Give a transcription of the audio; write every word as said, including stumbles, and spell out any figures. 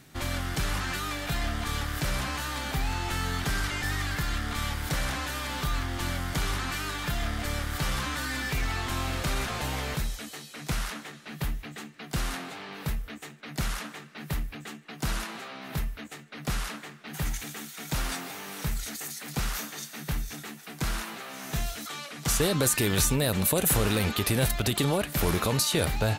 Se beskrivelsen nedenfor for lenker til nettbutikken vår, hvor du kan kjøpe